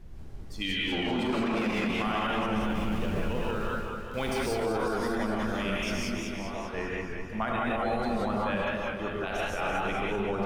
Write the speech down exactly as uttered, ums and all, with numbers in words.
to win the finals, points scorers, three-point ranks, combined all in one bet, your best out of the